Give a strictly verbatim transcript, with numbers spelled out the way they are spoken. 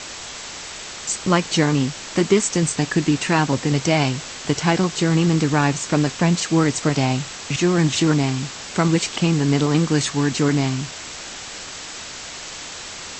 Like journey, the distance that could be traveled in a day, the title journeyman derives from the French words for day, jour and journée, from which came the Middle English word journée.